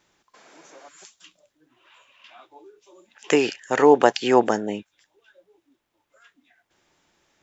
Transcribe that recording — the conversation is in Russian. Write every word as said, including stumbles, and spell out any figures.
ты робот ебаный